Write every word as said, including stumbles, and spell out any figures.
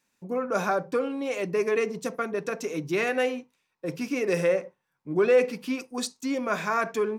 gulɗo ha tolni e degereji capanɗe tati e jeenayi e kikiɗe he ngule kiki ustima ha tolni